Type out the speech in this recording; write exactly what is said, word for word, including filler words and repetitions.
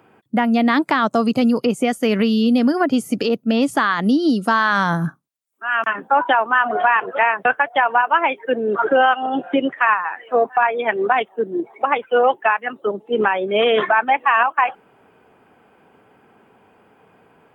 ดังยะนางกล่าวต่อวิทยุเอเชียเสรีในมื้อวันที่สิบเอ็ดเมษายนนี้ว่าอ่าเขาเจ้ามาหมู่บ้านจ้ะก็เขาเจ้าว่าบ่ให้ขึ้นเครื่องสินค้าโทรไปหั่นบ่ให้ขึ้นบ่ให้ซื้อโอกาสยามสงปีใหม่นี่ว่าแม่ค้าขาย